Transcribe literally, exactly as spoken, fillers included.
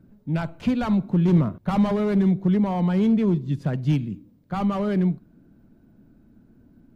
na kila mkulima. Kama wewe ni mkulima wa mahindi, ujisajili. Kama wewe ni